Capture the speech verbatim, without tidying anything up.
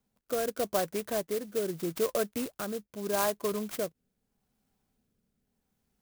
कर कपातीखातीर गरजेच्यो अटी आमी पुराय करूंक शक